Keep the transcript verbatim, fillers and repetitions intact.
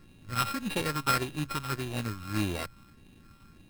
And I shouldn't say everybody, each and every one of you.